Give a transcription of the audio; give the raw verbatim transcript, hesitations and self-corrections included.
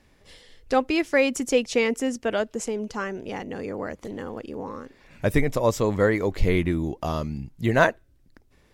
Don't be afraid to take chances, but at the same time, yeah, know your worth and know what you want. I think it's also very okay to, um, you're not